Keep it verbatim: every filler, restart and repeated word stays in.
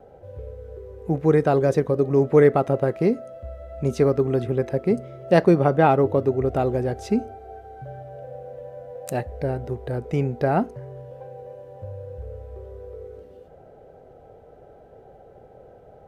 উপরে তাল গাছের কতগুলো উপরে পাতা থাকে, নিচে কতগুলো ঝুলে থাকে। একইভাবে আরও কতগুলো তাল গাছ আঁকছি। একটা, দুটা, তিনটা,